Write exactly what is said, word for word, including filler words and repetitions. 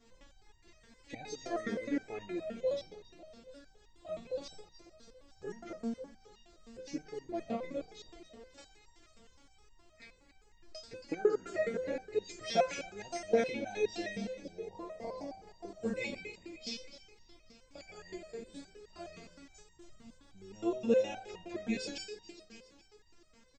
Chances are you'll either find it plausible or unplausible. Very doubtful. The truth might not be noticeable. The third element is perception. That's recognizing or, uh, or naming things. Like I, I know that from previous experiences.